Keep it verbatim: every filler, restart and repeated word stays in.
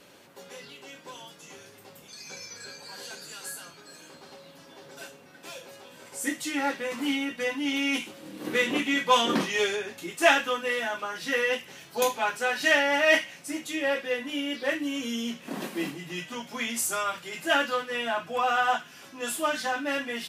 Béni du bon Dieu, on va chanter ensemble. Si tu es béni, béni, béni du bon Dieu qui t'a donné à manger, faut partager. Si tu es béni, béni, béni du Tout-Puissant qui t'a donné à boire, ne sois jamais méchant.